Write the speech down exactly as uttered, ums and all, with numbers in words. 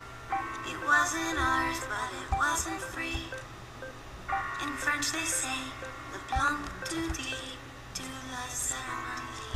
It wasn't ours, but it wasn't free. In French they say, le blanc du dit, du la ceremony.